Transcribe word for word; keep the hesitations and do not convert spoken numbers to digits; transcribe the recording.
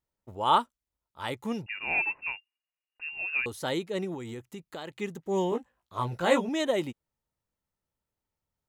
व्वा, आयकून वेवसायीक आनी वैयक्तीक कारकीर्द पळोवन आमकांय उमेद आयली.